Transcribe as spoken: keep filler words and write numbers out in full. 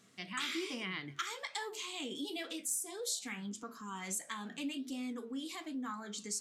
How have you been? I'm okay. You know, it's so strange because, um, and again, we have acknowledged this